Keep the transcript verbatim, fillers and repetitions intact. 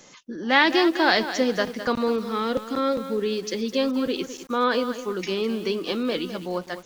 ލައިގެންކާ އެއްޗެހި ދަތިކަމުން ހާރުކާން ހުރީ ޖެހިގެން ހުރި އިސްމާޢީލް ފުޅު ގެއިން ދިން އެންމެ ރިހަ ބޯތަކެއް